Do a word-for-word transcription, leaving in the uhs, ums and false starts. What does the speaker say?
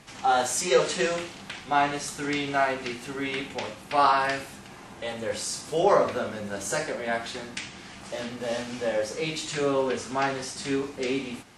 Uh, C O two, minus three ninety-three point five, and there's four of them in the second reaction. And then there's H two O is minus two eighty.